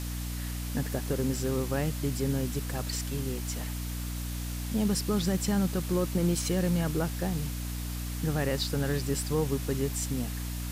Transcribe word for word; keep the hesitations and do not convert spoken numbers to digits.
над которыми завывает ледяной декабрьский ветер. Небо сплошь затянуто плотными серыми облаками. Говорят, что на Рождество выпадет снег.